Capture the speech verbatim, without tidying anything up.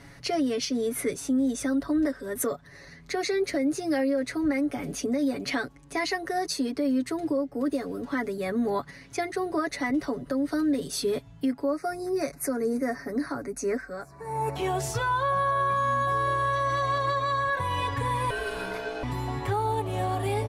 这也是一次心意相通的合作。周深纯净而又充满感情的演唱，加上歌曲对于中国古典文化的研磨，将中国传统东方美学与国风音乐做了一个很好的结合。